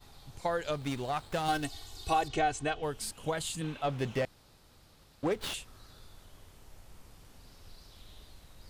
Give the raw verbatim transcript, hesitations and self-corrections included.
part of the Locked On Podcast Network's question of the day. Which